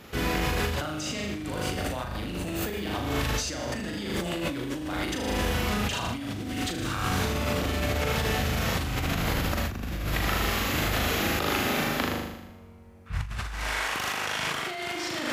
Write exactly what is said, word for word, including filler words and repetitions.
当千余朵铁花迎风飞扬，小镇的夜风犹如白昼，场面无比震撼。